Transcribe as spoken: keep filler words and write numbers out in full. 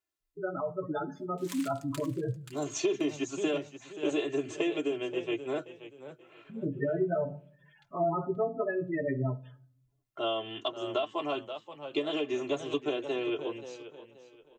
dann auch das Land schon mal wissen lassen konnte. Natürlich, das ist ja, das ist ja Entertainment im Endeffekt, ne? Ja, genau. Aber hast du sonst noch eine Serie gehabt? Ähm, abgesehen davon halt, davon halt generell diesen ganzen Super R T L und